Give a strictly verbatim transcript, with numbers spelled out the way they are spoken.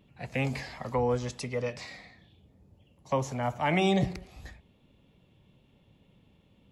I think our goal is just to get it close enough. I mean,